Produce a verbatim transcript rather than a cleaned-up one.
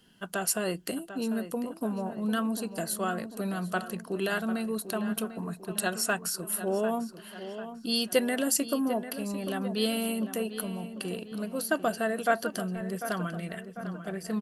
Una taza de té y me pongo como una música suave. Bueno, en particular me gusta mucho como escuchar saxofón y tenerlo así como que en el ambiente y como que me gusta pasar el rato también de esta manera. Me parece